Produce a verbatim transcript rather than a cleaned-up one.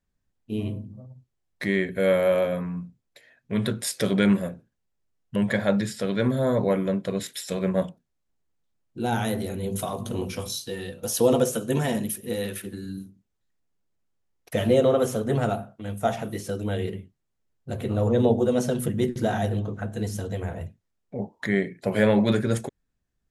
مم. اوكي. آم، وانت بتستخدمها ممكن حد يستخدمها ولا انت بس بتستخدمها؟ لا عادي، يعني ينفع اكتر من شخص، آه، بس وانا بستخدمها يعني في آه، في ال... فعليا وانا بستخدمها لا، ما ينفعش حد يستخدمها غيري. لكن لو هي موجودة مثلا في البيت لا عادي، ممكن حد تاني يستخدمها عادي. اوكي، طب هي موجودة كده في